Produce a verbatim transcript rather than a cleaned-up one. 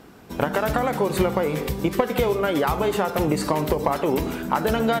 రకరకాల కోర్సులపై ఇప్పటికే ఉన్న యాభై శాతం డిస్కౌంట్తో పాటు అదనంగా